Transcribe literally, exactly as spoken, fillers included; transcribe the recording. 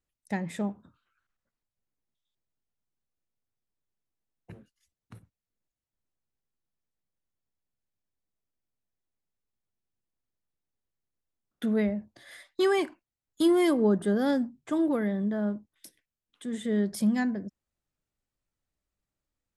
感受。对，因为因为我觉得中国人的就是情感本。